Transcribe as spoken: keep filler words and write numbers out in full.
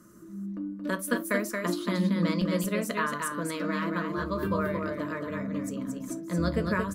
That's the, That's first, the first question, question many visitors, visitors ask when they arrive on level four of the Harvard Art Museum and look across